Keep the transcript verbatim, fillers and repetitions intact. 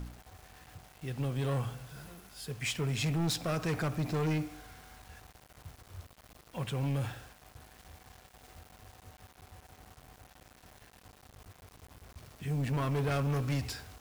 Jedno bylo z epištoly Židům z páté kapitoly o tom, že už máme dávno být